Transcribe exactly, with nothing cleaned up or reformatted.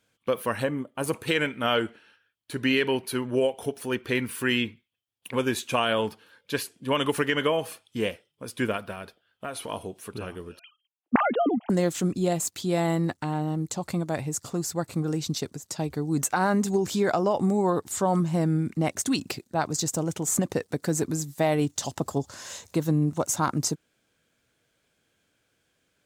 But for him, as a parent now, to be able to walk, hopefully pain-free, with his child, just, do you want to go for a game of golf? Yeah, let's do that, Dad. That's what I hope for Tiger Woods. They're from E S P N, um, talking about his close working relationship with Tiger Woods. And we'll hear a lot more from him next week. That was just a little snippet because it was very topical given what's happened to